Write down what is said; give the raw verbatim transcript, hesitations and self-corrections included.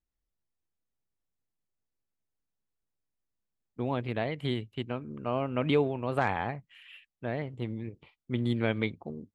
Đúng rồi, thì đấy thì thì nó nó nó điêu nó giả ấy. Đấy thì mình, mình nhìn vào mình cũng